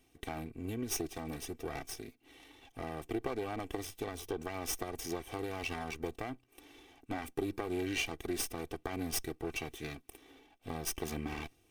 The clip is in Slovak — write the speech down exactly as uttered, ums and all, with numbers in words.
takej nemysliteľnej situácii. V prípade Jána Krstiteľa sú to dva starci, Zachariáš a Alžbeta, no a v prípade Ježiša Krista je to panenské počatie skrze Máriu.